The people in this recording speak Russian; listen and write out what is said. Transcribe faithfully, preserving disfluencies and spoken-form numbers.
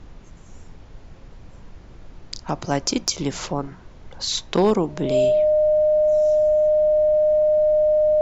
Оплатить телефон сто рублей.